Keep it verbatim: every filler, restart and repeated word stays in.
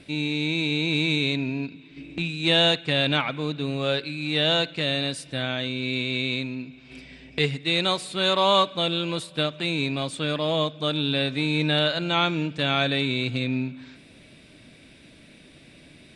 إياك نعبد وإياك نستعين اهدنا الصراط المستقيم صراط الذين أنعمت عليهم